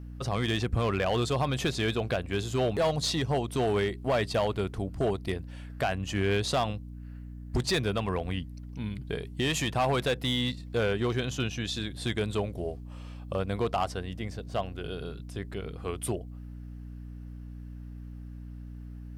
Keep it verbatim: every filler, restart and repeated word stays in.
场域的一些朋友聊的时候，他们确实有一种感觉是说，我们要用气候作为外交的突破点，感觉上不见得那么容易。嗯，对，也许他会在第一呃优先顺序是是跟中国呃能够达成一定程度上的这个合作。